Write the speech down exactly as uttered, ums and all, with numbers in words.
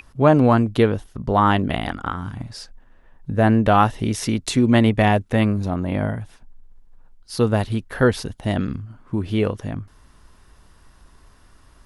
When one giveth the blind man eyes, then doth he see too many bad things on the earth, so that he curseth him who healed him.